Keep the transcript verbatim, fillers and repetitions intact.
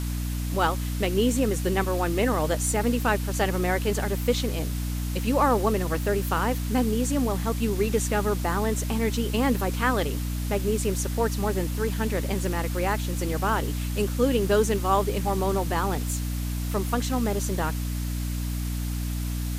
Well, magnesium is the number one mineral that seventy-five percent of Americans are deficient in. If you are a woman over thirty-five, magnesium will help you rediscover balance, energy, and vitality. Magnesium supports more than three hundred enzymatic reactions in your body, including those involved in hormonal balance. From Functional Medicine Doc.